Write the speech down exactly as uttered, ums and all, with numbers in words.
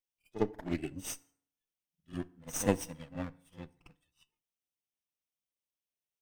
top legends de la salle Saint-Bernard de Fred.